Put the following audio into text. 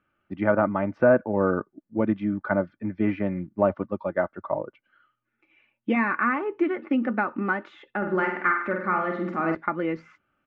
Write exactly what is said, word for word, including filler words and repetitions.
Did you have that mindset, or what did you kind of envision life would look like after college? Yeah, I didn't think about much of life after college until I was probably a